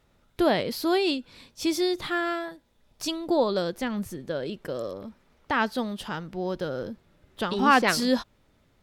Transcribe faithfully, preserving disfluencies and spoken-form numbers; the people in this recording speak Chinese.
对，所以其实他经过了这样子的一个大众传播的转化之后，